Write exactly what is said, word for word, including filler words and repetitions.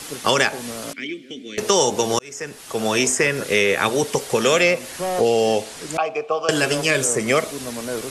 Ahora, hay un poco de todo, como dicen, como dicen eh, a gustos colores, o hay de todo en la viña del Señor.